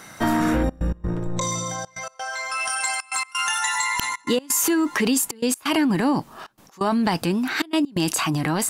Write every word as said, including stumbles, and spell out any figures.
예수 그리스도의 사랑으로 구원받은 하나님의 자녀로